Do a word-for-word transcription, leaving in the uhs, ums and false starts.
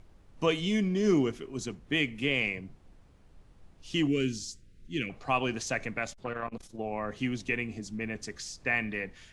But you knew if it was a big game, he was, you know, probably the second best player on the floor. He was getting his minutes extended.